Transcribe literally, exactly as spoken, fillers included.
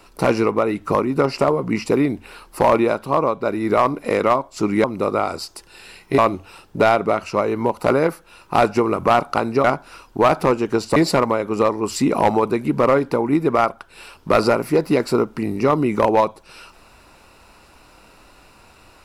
تجربه کاری داشته و بیشترین فعالیت‌ها را در ایران، عراق، سوریه داده است. ایران در بخش‌های مختلف از جمله برق انجام و تاجیکستان این سرمایه‌گذار روسی آمادگی برای تولید برق به ظرفیت صد و پنجاه میگاوات